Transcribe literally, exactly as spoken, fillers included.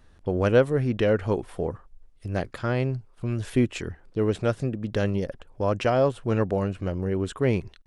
But whatever he dared hope for, in that kind from the future, there was nothing to be done yet, while Giles Winterbourne's memory was green.